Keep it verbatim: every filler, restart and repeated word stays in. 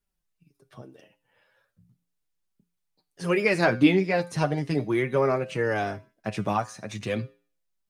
Get the pun there. So what do you guys have? Do you guys have anything weird going on at your uh, at your box, at your gym?